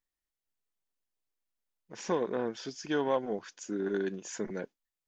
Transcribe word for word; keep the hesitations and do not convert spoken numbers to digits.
そう、うん、卒業はもう普通にすんなり。